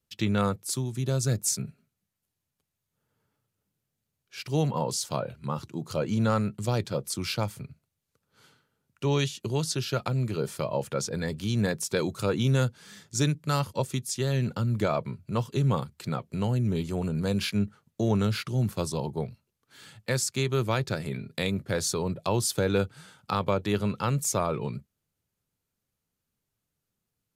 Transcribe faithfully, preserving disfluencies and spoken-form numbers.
Pristina zu widersetzen. Stromausfall macht Ukrainern weiter zu schaffen. Durch russische Angriffe auf das Energienetz der Ukraine sind nach offiziellen Angaben noch immer knapp neun Millionen Menschen ohne Stromversorgung. Es gebe weiterhin Engpässe und Ausfälle, aber deren Anzahl und